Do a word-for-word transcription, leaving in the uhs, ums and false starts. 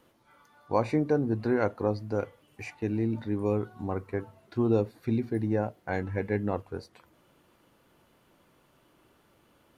Washington withdrew across the Schuylkill River Market through the Philadelphia and headed northwest.